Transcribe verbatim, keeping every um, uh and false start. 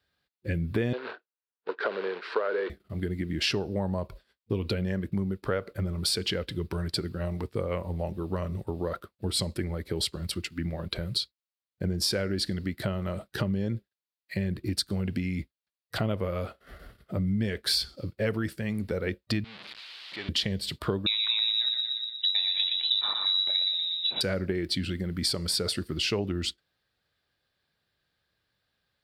And then we're coming in Friday. I'm going to give you a short warm up, little dynamic movement prep, and then I'm going to set you out to go burn it to the ground with a, a longer run or ruck or something like hill sprints, which would be more intense. And then Saturday's going to be kind of come in, and it's going to be kind of a, a mix of everything that I didn't get a chance to program. Saturday, it's usually going to be some accessory for the shoulders.